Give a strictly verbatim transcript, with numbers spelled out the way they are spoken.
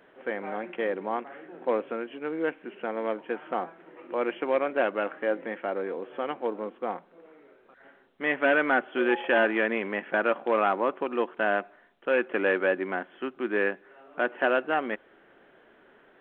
امنان کرمان، خراسان جنوبی و سیستان و بلوچستان. بارش باران در برخی از محورهای استان هرمزگان. محور مسعود شهریانی، محور خرم‌آباد و لختر تا اطلاع بعدی مسدود بوده و ترجم